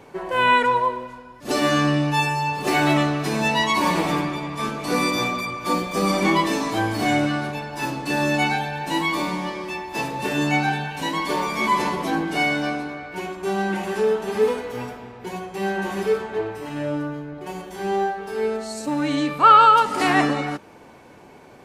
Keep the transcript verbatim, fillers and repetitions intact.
Sui